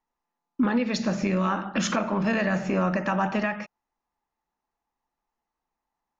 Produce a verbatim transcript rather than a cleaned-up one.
Manifestazioa, euskal konfederazioak eta baterak.